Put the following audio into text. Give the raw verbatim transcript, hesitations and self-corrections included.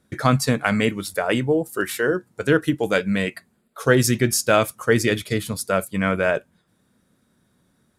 the content I made was valuable for sure, but there are people that make crazy good stuff, crazy educational stuff, you know, that